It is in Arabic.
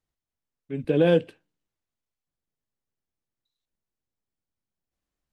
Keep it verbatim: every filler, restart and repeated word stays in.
من ثلاثة.